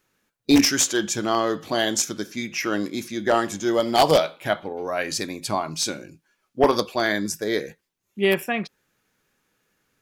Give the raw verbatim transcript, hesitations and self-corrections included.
interested to know plans for the future and if you're going to do another capital raise anytime soon. What are the plans there? Yeah, thanks.